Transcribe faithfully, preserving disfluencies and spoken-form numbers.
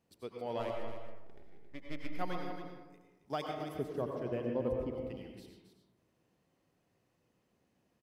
but more like be becoming like an infrastructure that a lot of people can use.